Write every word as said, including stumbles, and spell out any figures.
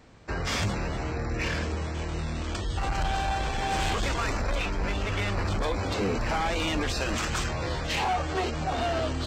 Look at my face, Michigan. Spoke to Kai Anderson. Help me, Coach!